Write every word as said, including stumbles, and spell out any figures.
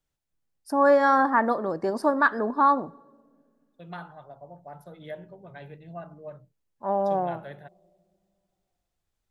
Xôi ờ, Hà Nội nổi tiếng xôi mặn đúng không? Xôi mặn hoặc là có một quán xôi Yến cũng ở ngay Nguyễn Hữu Huân luôn. Ồ, Chung là tới